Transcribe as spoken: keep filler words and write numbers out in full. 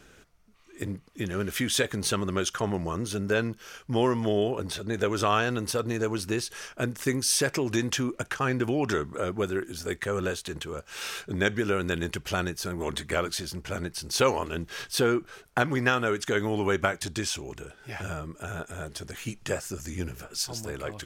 in you know in a few seconds some of the most common ones, and then more and more, and suddenly there was iron, and suddenly there was this, and things settled into a kind of order, uh, whether it was they coalesced into a, a nebula and then into planets and on to galaxies and planets and so on. And so, and we now know it's going all the way back to disorder, yeah. um, uh, uh, to the heat death of the universe, as oh they like God. to